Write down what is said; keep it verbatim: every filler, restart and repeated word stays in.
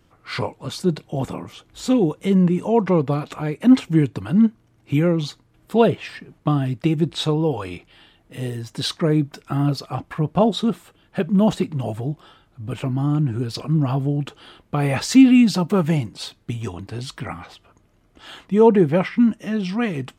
shortlisted authors. So, in the order that I interviewed them in, here's Flesh by David Saloy, is described as a propulsive, hypnotic novel about a man who is unravelled by a series of events beyond his grasp. The audio version is read